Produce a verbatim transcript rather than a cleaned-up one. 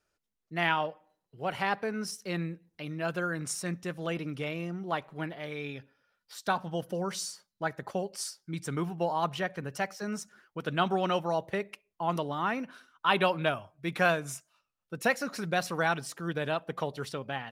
Now, what happens in another incentive-laden game, like when a stoppable force like the Colts meets a movable object in the Texans with the number one overall pick on the line? I don't know, because the Texans could mess around and screw that up. The Colts are so bad.